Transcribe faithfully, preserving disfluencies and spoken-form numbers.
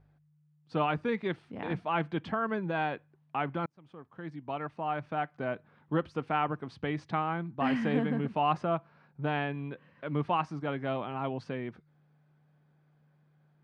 So I think if yeah. if I've determined that I've done some sort of crazy butterfly effect that rips the fabric of space-time by saving Mufasa, then Mufasa's got to go, and I will save